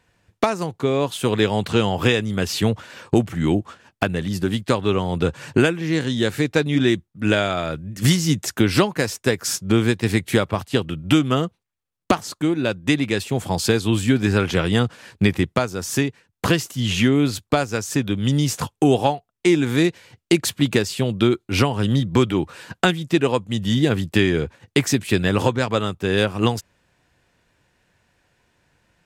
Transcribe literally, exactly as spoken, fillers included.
Pas encore sur les rentrées en réanimation au plus haut. Analyse de Victor Delande. L'Algérie a fait annuler la visite que Jean Castex devait effectuer à partir de demain parce que la délégation française, aux yeux des Algériens, n'était pas assez prestigieuse, pas assez de ministres au rang élevé. Explication de Jean-Rémy Baudot. Invité d'Europe Midi, invité euh, exceptionnel, Robert Badinter, l'ancien